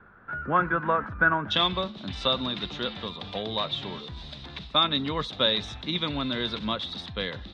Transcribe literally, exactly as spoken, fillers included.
One good luck spent on Chumba, and suddenly the trip feels a whole lot shorter. Finding your space, even when there isn't much to spare.